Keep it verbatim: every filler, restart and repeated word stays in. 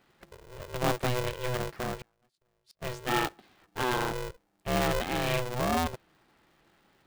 the one thing that you would encourage is that uh, in a world